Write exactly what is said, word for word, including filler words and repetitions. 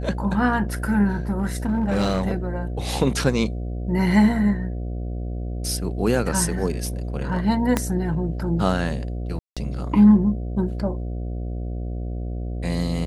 ご飯作るのどうしたんだろうってぐらい。本当に。ねえ。すごい、親がすごいですね、これは。大変ですね、本当に。はい、両親が。うん、本当。えー